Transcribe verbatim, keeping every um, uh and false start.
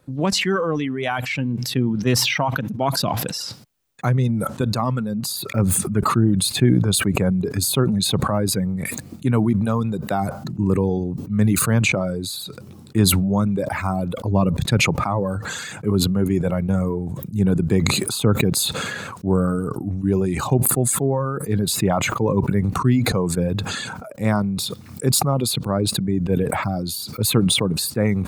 What's your early reaction to this shock at the box office? I mean, the dominance of The Croods two this weekend is certainly surprising. You know, we've known that that little mini franchise is one that had a lot of potential power. It was a movie that I know, you know, the big circuits were really hopeful for in its theatrical opening pre-COVID. And it's not a surprise to me that it has a certain sort of staying